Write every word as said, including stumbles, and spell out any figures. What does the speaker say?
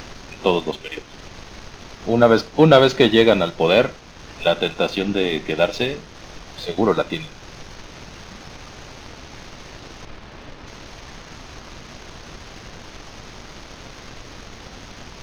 todos los periodos. Una vez, una vez que llegan al poder, la tentación de quedarse, seguro la tienen.